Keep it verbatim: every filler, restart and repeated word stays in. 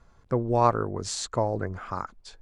The water was scalding hot.